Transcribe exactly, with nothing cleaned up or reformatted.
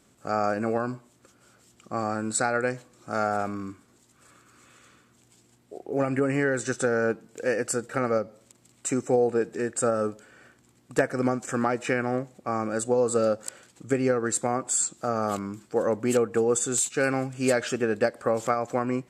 uh, in a worm on Saturday. Um, what I'm doing here is just a, it's a kind of a twofold. It, it's a deck of the month for my channel, um, as well as a video response um, for Obito Duelist's channel. He actually did a deck profile for me